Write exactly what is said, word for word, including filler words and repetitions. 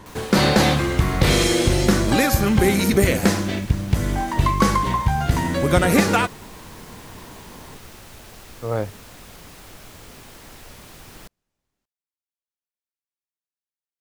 Listen, baby, we're gonna hit that. Ouais.